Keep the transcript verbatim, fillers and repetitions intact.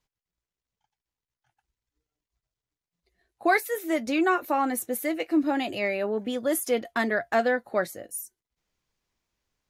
Courses that do not fall in a specific component area will be listed under other courses.